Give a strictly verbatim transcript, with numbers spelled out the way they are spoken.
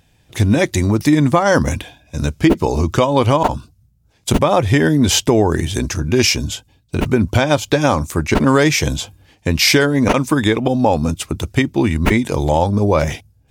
connecting with the environment and the people who call it home. It's about hearing the stories and traditions that have been passed down for generations and sharing unforgettable moments with the people you meet along the way.